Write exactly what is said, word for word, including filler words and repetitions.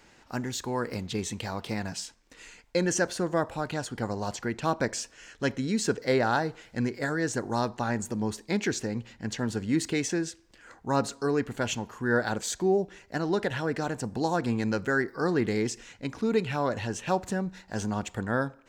underscore and Jason Calacanis. In this episode of our podcast, we cover lots of great topics, like the use of A I and the areas that Rob finds the most interesting in terms of use cases, Rob's early professional career out of school, and a look at how he got into blogging in the very early days, including how it has helped him as an entrepreneur.